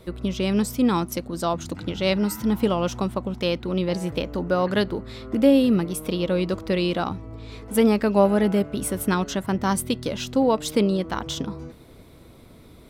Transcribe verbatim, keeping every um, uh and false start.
u književnosti na odseku za opštu književnost na Filološkom fakultetu Univerziteta u Beogradu, gde je i magistrirao i doktorirao. Za njega govore da je pisac naučne fantastike, što uopšte nije tačno.